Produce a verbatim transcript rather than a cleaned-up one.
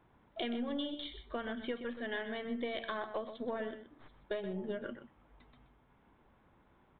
En Múnich conoció personalmente a Oswald Spengler.